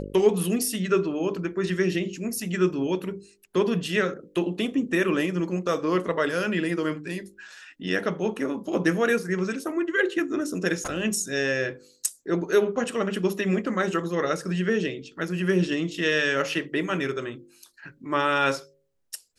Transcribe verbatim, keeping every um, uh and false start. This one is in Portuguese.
todos um em seguida do outro, depois Divergente um em seguida do outro, todo dia, to, o tempo inteiro lendo no computador, trabalhando e lendo ao mesmo tempo. E acabou que eu, pô, devorei os livros. Eles são muito divertidos, né? São interessantes. É... Eu, eu, particularmente, gostei muito mais de Jogos Vorazes que do Divergente. Mas o Divergente é, eu achei bem maneiro também. Mas